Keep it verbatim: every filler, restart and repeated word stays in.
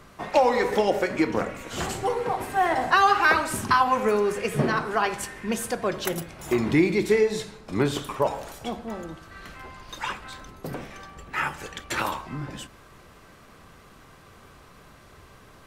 or you forfeit your breakfast. Well, not fair. Our house, our rules. Isn't that right, Mister Budgeon? Indeed it is, Miss Croft. Mm-hmm. Right. Now that calm has